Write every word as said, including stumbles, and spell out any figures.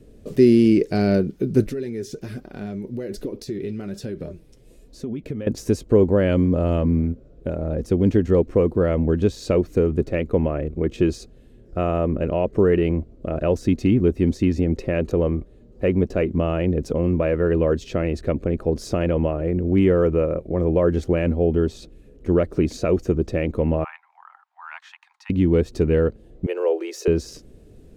the uh, the drilling is um, where it's got to in Manitoba? So we commenced this program. Um, uh, it's a winter drill program. We're just south of the Tanko mine, which is um, an operating uh, L C T, lithium, cesium, tantalum, pegmatite mine. It's owned by a very large Chinese company called Sinomine. We are the one of the largest landholders directly south of the Tanko mine. We're, we're actually contiguous to their mineral leases.